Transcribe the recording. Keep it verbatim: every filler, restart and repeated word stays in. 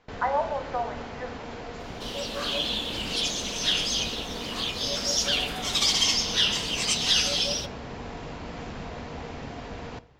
I almost always do.